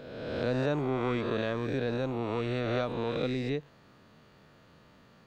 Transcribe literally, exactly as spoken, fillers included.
रंजन गोगोई को न्यायमूर्ति रंजन गोगोई है, अभी आप नोट कर लीजिए।